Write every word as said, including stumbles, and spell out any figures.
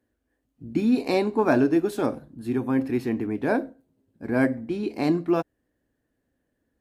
DN को value दिएको छ zero point three सेन्टिमिटर र डीएन प्लस